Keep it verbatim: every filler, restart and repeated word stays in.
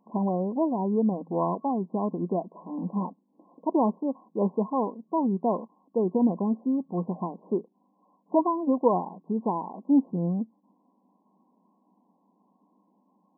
成为未来与美国外交的一个常态。他表示，有时候斗一斗对中美关系不是坏事，双方如果及早进行